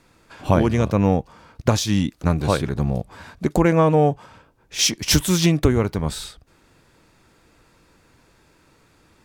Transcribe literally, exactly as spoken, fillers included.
扇形の出汁なんですけれども、はい、でこれがあの出陣と言われてます。